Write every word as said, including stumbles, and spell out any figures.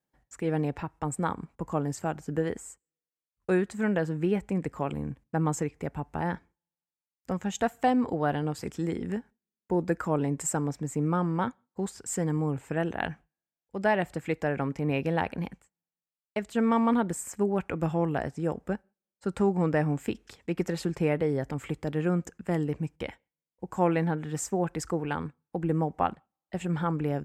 skriva ner pappans namn på Collins födelsebevis. Och utifrån det så vet inte Colin vem hans riktiga pappa är. De första fem åren av sitt liv bodde Colin tillsammans med sin mamma hos sina morföräldrar. Och därefter flyttade de till en egen lägenhet. Eftersom mamman hade svårt att behålla ett jobb så tog hon det hon fick, vilket resulterade i att de flyttade runt väldigt mycket. Och Colin hade det svårt i skolan och blev mobbad eftersom han blev